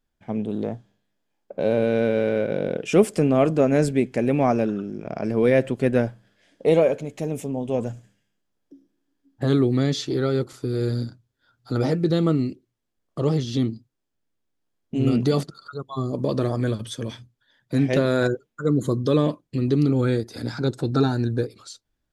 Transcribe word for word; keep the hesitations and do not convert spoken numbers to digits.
الحمد لله. أه شفت النهاردة ناس بيتكلموا على ال... على الهوايات وكده. ايه رأيك نتكلم في الموضوع ده؟ حلو، ماشي. ايه رأيك في انا بحب دايما اروح الجيم. امم دي افضل حاجة ب- بقدر اعملها بصراحة. انت حلو. حاجة مفضلة من ضمن الهوايات، يعني حاجة تفضلها عن الباقي مثلا؟